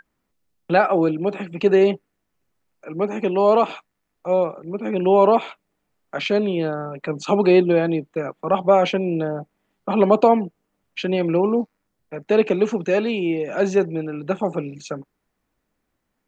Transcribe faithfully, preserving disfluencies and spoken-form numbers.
لا، والمضحك في كده ايه؟ المضحك اللي هو راح. اه، المضحك اللي هو راح عشان ي... كان صحابه جايين له يعني بتاع، فراح بقى عشان راح لمطعم عشان يعملوا له. فبالتالي كلفه بتالي ازيد من اللي دفعه في السما.